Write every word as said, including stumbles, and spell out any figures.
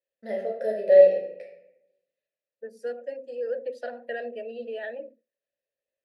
هيفكّر يضايقِك. بالضبط، أنتِ قُلتِ بصراحة كلام جميل يعني.